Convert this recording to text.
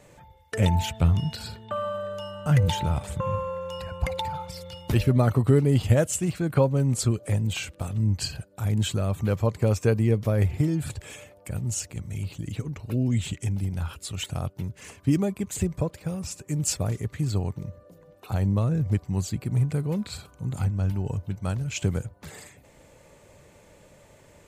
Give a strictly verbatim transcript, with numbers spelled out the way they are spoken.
Entspannt einschlafen, der Podcast. Ich bin Marco König, herzlich willkommen zu Entspannt einschlafen, der Podcast, der dir dabei hilft, ganz gemächlich und ruhig in die Nacht zu starten. Wie immer gibt's den Podcast in zwei Episoden. Einmal mit Musik im Hintergrund und einmal nur mit meiner Stimme.